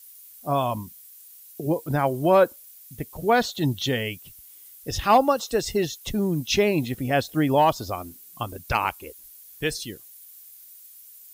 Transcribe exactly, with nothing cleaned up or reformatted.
Um, wh- now, what the question, Jake, is how much does his tune change if he has three losses on, on the docket this year?